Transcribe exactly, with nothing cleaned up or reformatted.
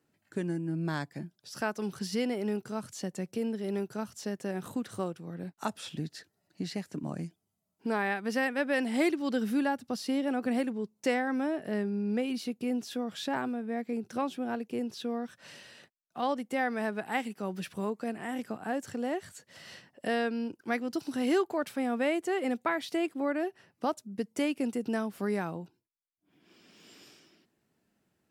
kunnen maken. Dus het gaat om gezinnen in hun kracht zetten, kinderen in hun kracht zetten en goed groot worden. Absoluut. Je zegt het mooi. Nou ja, we, zijn, we hebben een heleboel de revue laten passeren en ook een heleboel termen. Uh, medische kindzorg, samenwerking, transmurale kindzorg. Al die termen hebben we eigenlijk al besproken en eigenlijk al uitgelegd. Um, maar ik wil toch nog heel kort van jou weten, in een paar steekwoorden, wat betekent dit nou voor jou?